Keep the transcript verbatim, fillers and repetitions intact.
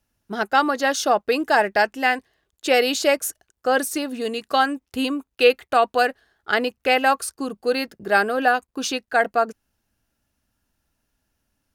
म्हाका म्हज्या शॉपिंग कार्टांतल्यान CherishX cursive unicorn theme cake topper आनी कॅलॉग्स कुरकुरीत ग्रानोला कुशीक काडपाक